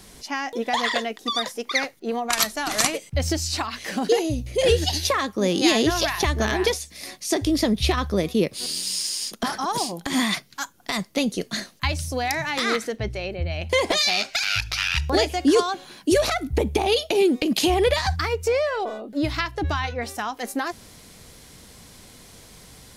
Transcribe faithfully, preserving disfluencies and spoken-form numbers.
Chat, you guys are gonna keep our secret? You won't rat us out, right? It's just chocolate. Yeah, it's just chocolate. Yeah, yeah it's no just rats, chocolate. No I'm just sucking some chocolate here. Uh, oh. Uh, uh, uh, thank you. I swear I ah. used a bidet today. Okay. What Wait, is it you, called? You have bidet in, in Canada? I do. You have to buy it yourself. It's not...